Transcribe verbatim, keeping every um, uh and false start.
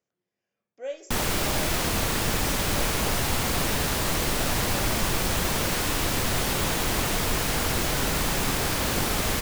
Praise